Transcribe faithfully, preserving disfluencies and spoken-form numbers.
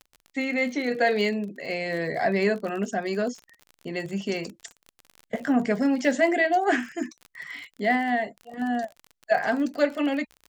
Sí, de hecho yo también eh, había ido con unos amigos y les dije, es como que fue mucha sangre, ¿no? Ya, ya, a a un cuerpo no le